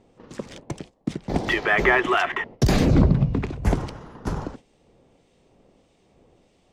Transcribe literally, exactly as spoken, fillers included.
Two bad guys left.